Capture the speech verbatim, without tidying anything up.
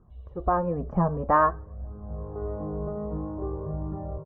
주방에 위치합니다.